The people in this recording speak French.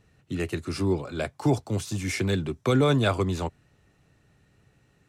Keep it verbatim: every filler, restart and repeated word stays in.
Il y a quelques jours, la Cour constitutionnelle de Pologne a remis en